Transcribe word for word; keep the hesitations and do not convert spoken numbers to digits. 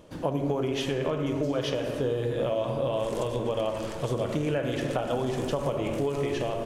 Amikor is annyi hó esett a, a, azokban a, azon a télen, és utána oly sok csapadék volt, és a